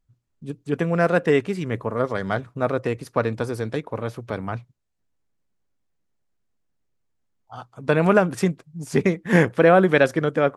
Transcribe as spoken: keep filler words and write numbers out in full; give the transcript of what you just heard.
Yo, yo tengo una R T X y me corre re mal. Una R T X cuarenta sesenta y corre súper mal. Ah, tenemos la... Sí, sí, pruébalo y verás que no te va a